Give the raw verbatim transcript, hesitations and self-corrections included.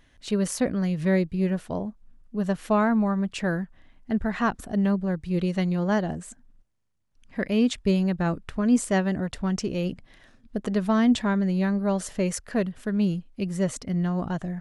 She was certainly very beautiful, with a far more mature and perhaps a nobler beauty than Yoletta's, her age being about twenty-seven or twenty-eight, but the divine charm in the young girl's face could, for me, exist in no other.